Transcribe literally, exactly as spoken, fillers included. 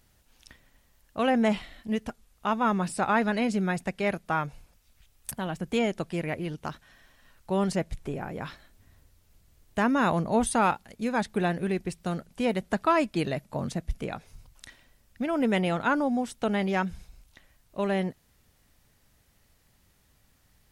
Olemme nyt avaamassa aivan ensimmäistä kertaa tällaista tietokirjailta-konseptia ja tämä on osa Jyväskylän yliopiston Tiedettä kaikille -konseptia. Minun nimeni on Anu Mustonen ja olen